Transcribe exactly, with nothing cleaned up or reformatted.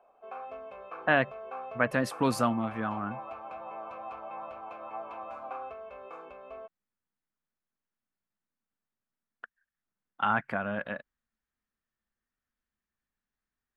É, vai ter uma explosão no avião, né? Ah, cara, é-